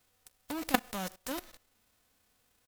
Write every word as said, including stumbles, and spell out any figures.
un cappotto